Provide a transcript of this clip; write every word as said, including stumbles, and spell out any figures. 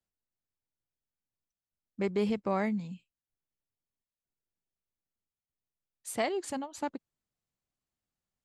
Bebê reborn. Sério que você não sabe?